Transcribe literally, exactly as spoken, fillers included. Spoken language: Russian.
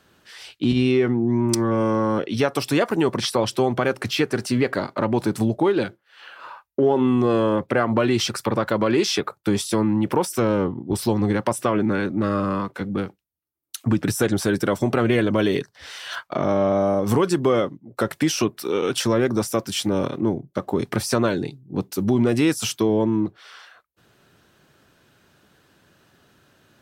И э, я то, что я про него прочитал, что он порядка четверти века работает в «Лукойле». Он э, прям болельщик «Спартака», то есть он не просто, условно говоря, подставлен на, на как бы быть представителем Совета ветеранов, он прям реально болеет. Э, вроде бы, как пишут, человек достаточно, ну, такой профессиональный. Вот будем надеяться, что он